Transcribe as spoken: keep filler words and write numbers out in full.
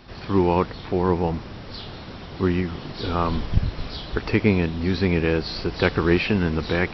throughout four of them, where you um, are taking it and using it as a decoration in the back